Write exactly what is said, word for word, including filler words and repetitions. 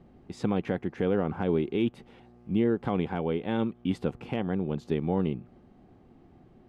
a semi-tractor trailer on Highway eight near County Highway M east of Cameron Wednesday morning.